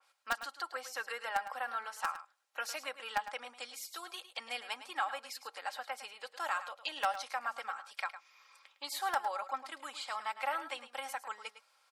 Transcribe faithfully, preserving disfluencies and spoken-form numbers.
Ma tutto questo Gödel ancora non lo sa. Prosegue brillantemente gli studi e nel ventinove discute la sua tesi di dottorato in logica matematica. Il suo lavoro contribuisce a una grande impresa collettiva